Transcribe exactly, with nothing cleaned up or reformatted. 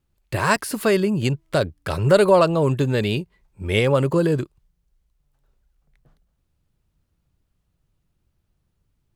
Tax filing ఇంత గందరగోళంగా ఉంటుందని మేమనుకోలేదు!